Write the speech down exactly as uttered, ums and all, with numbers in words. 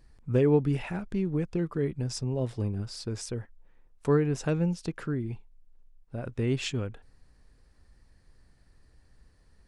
They will be happy with their greatness and loveliness, sister, for it is heaven's decree that they should.